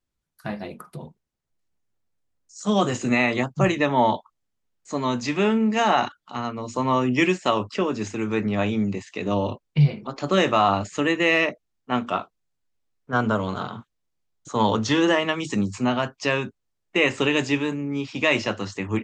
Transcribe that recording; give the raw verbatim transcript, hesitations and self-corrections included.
海外行くと。そうですね。やっぱりでも、その自分が、あの、その緩さを享受する分にはいいんですけど、ええ、まあ、例えば、それで、なんか、なんだろうな、その重大なミスにつながっちゃうって、それが自分に被害者としてふ